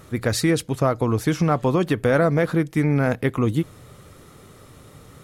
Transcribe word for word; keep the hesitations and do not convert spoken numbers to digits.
δικασίες που θα ακολουθήσουν από εδώ και πέρα μέχρι την εκλογή.